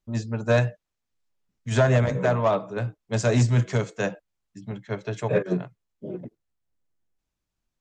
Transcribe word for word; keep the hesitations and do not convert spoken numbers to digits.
İzmir'de güzel yemekler vardı. Mesela İzmir köfte. İzmir köfte çok Evet. güzel.